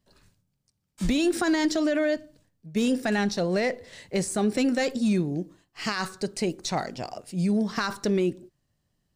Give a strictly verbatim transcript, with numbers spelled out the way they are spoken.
being financial literate, being financial lit is something that you have to take charge of. You have to make